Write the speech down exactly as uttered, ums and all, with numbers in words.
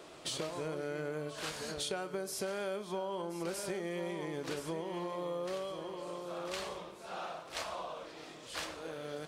شده شب سوم رسیده بود